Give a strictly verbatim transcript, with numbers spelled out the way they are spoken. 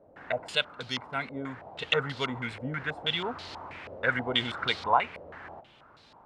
Except a big thank you to everybody who's viewed this video, everybody who's clicked like,